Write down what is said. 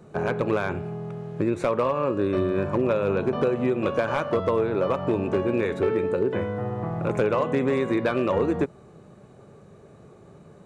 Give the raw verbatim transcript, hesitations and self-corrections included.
ở trong làng. Nhưng sau đó thì không ngờ là cái cơ duyên mà ca hát của tôi là bắt nguồn từ cái nghề sửa điện tử này. Từ đó ti vi thì đang nổi cái